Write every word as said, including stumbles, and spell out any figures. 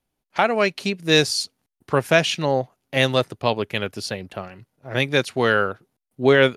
how do I keep this professional and let the public in at the same time? I think that's where where